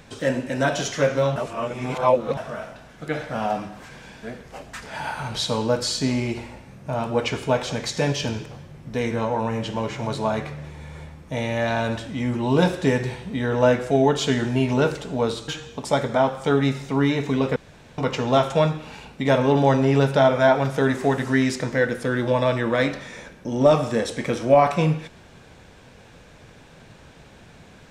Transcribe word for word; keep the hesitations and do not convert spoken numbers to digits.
And, and not just treadmill. Okay. Um, so let's see uh, what your flexion extension data or range of motion was like. And you lifted your leg forward, so your knee lift was, looks like about thirty-three if we look at, but your left one, you got a little more knee lift out of that one, thirty-four degrees compared to thirty-one on your right. Love this, because walking,